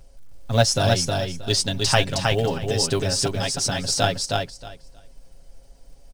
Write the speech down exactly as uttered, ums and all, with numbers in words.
Unless they, Unless they listen and take it on board, board, they're still going to make the same mistakes. mistakes.